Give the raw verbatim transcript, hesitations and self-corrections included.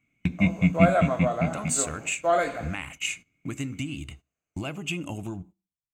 Don't search, match with Indeed. Leveraging over